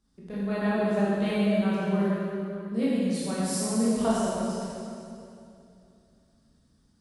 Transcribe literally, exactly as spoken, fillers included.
But went out without naming another word, leaving his wife sorely puzzled.